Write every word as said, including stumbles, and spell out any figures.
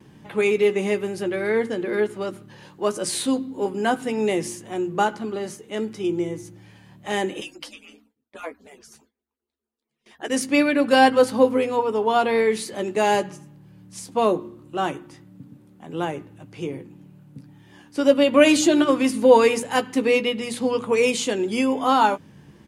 Created the heavens and the earth, and the earth was, was a soup of nothingness and bottomless emptiness and inky darkness. And the Spirit of God was hovering over the waters, and God spoke light, and light appeared. So the vibration of his voice activated his whole creation. You are